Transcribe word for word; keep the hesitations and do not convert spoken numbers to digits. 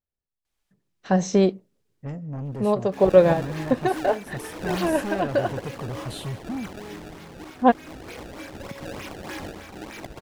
橋え、なんでしょのところう。がある。何の橋？サスペンス映画で出てくる橋。